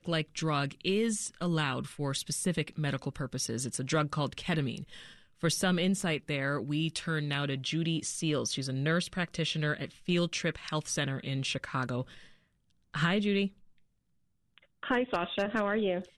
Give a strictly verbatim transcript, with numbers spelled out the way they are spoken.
like drug is allowed for specific medical purposes. It's a drug called ketamine. For some insight there, we turn now to Judy Seals. She's a nurse practitioner at Field Trip Health Center in Chicago. Hi, Judy. Hi, Sasha. How are you?